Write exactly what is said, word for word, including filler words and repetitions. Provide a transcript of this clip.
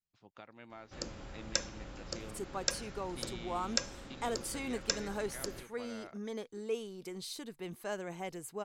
enfocarme más en, en mi alimentación. By two goals to one. Ella Toone had given the hosts a three-minute lead and should have been further ahead as well.